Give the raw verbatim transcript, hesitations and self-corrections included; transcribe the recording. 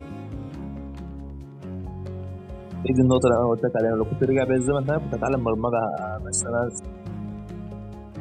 هي دي النقطة اللي أنا قلت لك عليها، لو كنت رجع بيا الزمن ده كنت هتعلم برمجة بس أنا